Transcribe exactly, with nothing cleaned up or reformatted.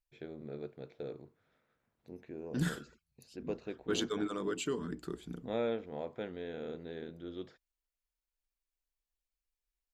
chez vous, mais votre matelas à vous. Donc, euh, non, c'est pas très Ouais, cool. j'ai dormi dans la voiture avec toi finalement. Ouais, je me rappelle, mais euh, on est deux autres.